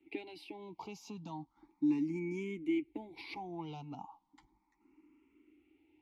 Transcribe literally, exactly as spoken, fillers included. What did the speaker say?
Incarnation précédant, la lignée des penchants lama.